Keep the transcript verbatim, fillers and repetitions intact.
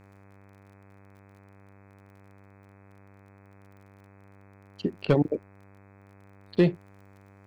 Que, que é uma... Sim.